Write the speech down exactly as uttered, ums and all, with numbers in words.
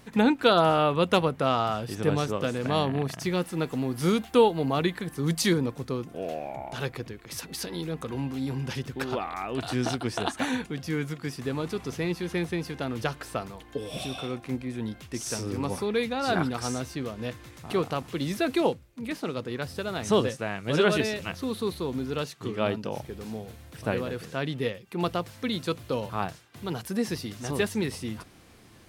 なんかバタバタしてましたね。まあもうしちがつなんかもうずっともう丸いっかげつ宇宙のことだらけというか、久々になんか論文読んだりとか。うわ宇宙尽くしですか。宇宙尽くしで、まあちょっと先週先々週とあの ジャクサ の宇宙科学研究所に行ってきたんで、まあそれ絡みの話はね今日たっぷり、実は今日ゲストの方いらっしゃらないので、そうですね、珍しいですね。そうそうそう珍しくなんですけども、我々ふたりで今日まあたっぷりちょっと、はい、まあ夏ですし夏休みですし、